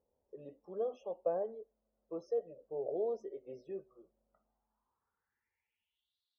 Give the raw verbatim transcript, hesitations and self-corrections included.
Les poulains champagne possèdent une peau rose et des yeux bleus.